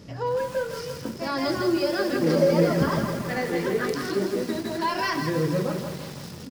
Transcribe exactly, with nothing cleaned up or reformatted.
Ya no estuvieron, no estuvieron, ¿verdad?